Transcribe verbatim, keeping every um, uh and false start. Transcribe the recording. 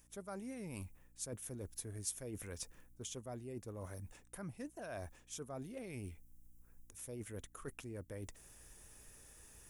"Chevalier," said Philip to his favourite, the Chevalier de Lorraine, "come hither, Chevalier." The favourite quickly obeyed.